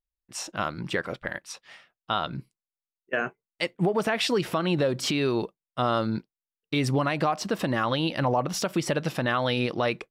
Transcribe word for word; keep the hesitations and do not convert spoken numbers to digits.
um, Jericho's parents. Um, yeah. It, what was actually funny though too, um, is when I got to the finale and a lot of the stuff we said at the finale, like